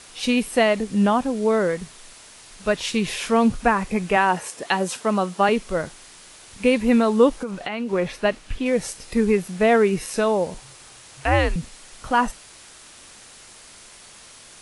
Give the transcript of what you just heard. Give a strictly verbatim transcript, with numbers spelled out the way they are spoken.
She said not a word, but she shrunk back aghast as from a viper, gave him a look of anguish that pierced to his very soul, and clasped